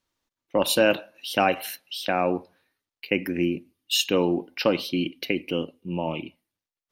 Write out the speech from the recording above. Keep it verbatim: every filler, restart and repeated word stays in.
Prosser, llaeth, llaw, cegddu, stow, troelli, teitl, moi.